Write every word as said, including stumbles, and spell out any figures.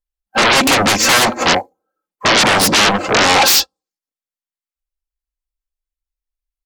and we can be thankful for what He has done for us.